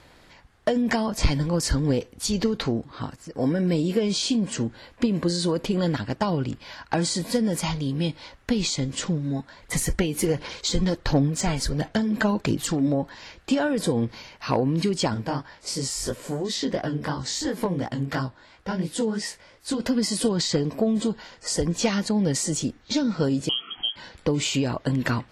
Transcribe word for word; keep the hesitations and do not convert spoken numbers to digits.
恩高才能够成为基督徒。好，我们每一个人信主，并不是说听了哪个道理，而是真的在里面被神触摸，这是被这个神的同在所的恩高给触摸。第二种，好，我们就讲到是服侍的恩高，侍奉的恩高。当你做做，特别是做神工作、神家中的事情，任何一件都需要恩高。